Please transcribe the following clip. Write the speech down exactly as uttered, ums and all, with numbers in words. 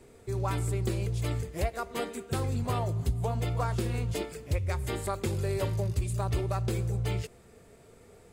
A semente, rega, planta então, irmão, vamos com a gente. Rega a força do leão, conquistador da tribo de